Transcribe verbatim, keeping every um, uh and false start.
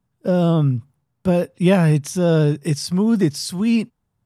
Um, but yeah, it's uh, it's smooth, it's sweet.